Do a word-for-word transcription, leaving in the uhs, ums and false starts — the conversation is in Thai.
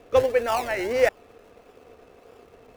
ก็มึงเป็นน้องไงไอ้เหี้ย